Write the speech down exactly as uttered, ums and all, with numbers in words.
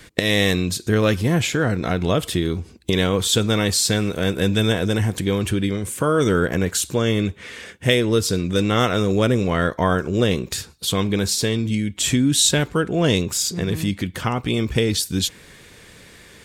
And they're like, yeah, sure, I'd, I'd love to, you know. So then I send, and, and then and then I have to go into it even further and explain, hey, listen, the knot and the wedding wire aren't linked, so I'm going to send you two separate links, mm-hmm. and if you could copy and paste this.